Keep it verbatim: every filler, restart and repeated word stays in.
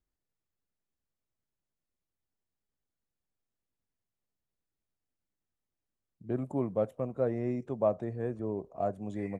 बिल्कुल, बचपन का यही तो बातें हैं जो आज मुझे